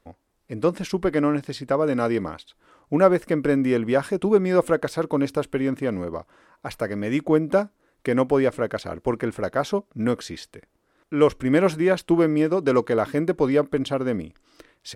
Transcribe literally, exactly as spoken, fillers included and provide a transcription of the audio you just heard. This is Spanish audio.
Entonces supe que no necesitaba de nadie más. Una vez que emprendí el viaje, tuve miedo a fracasar con esta experiencia nueva, hasta que me di cuenta que no podía fracasar, porque el fracaso no existe. Los primeros días tuve miedo de lo que la gente podía pensar de mí.